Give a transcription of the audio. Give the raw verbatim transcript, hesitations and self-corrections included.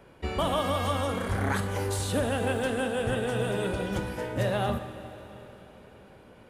Schön